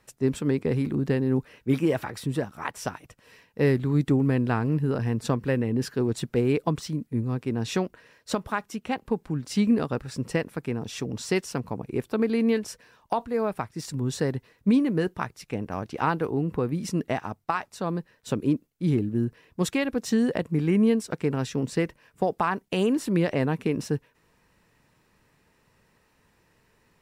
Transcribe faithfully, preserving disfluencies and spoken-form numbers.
til dem, som ikke er helt uddannet endnu, hvilket jeg faktisk synes er ret sejt. Louis Dolman Langen hedder han, som blandt andet skriver tilbage om sin yngre generation. Som praktikant på Politikken og repræsentant for Generation Z, som kommer efter millennials, oplever jeg faktisk det modsatte. Mine medpraktikanter og de andre unge på avisen er arbejdsomme som ind i helvede. Måske er det på tide, at millennials og Generation Z får bare en anelse mere anerkendelse